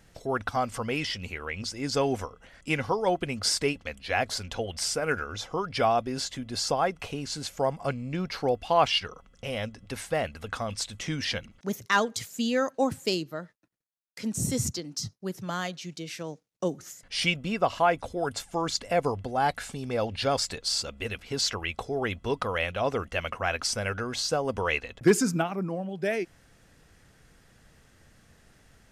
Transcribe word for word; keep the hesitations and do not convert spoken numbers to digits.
court confirmation hearings is over. In her opening statement, Jackson told senators her job is to decide cases from a neutral posture and defend the Constitution. Without fear or favor, consistent with my judicial oath. She'd be the High Court's first ever black female justice, a bit of history Cory Booker and other Democratic senators celebrated. This is not a normal day.